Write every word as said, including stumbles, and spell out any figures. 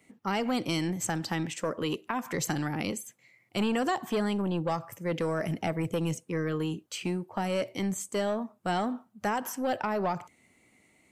I went in sometime shortly after sunrise. And you know that feeling when you walk through a door and everything is eerily too quiet and still? Well, that's what I walked